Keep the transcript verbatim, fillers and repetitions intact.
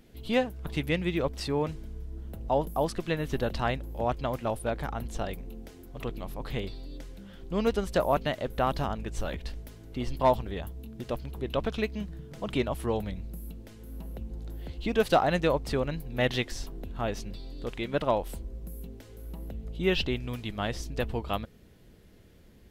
Hier aktivieren wir die Option Ausgeblendete Dateien, Ordner und Laufwerke anzeigen und drücken auf OK. Nun wird uns der Ordner App Data angezeigt. Diesen brauchen wir. Wir, doppel wir doppelklicken und gehen auf Roaming. Hier dürfte eine der Optionen Magics heißen. Dort gehen wir drauf. Hier stehen nun die meisten der Programme